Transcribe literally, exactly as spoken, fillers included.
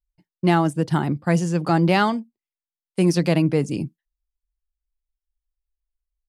now is the time. Prices have gone down. Things are getting busy.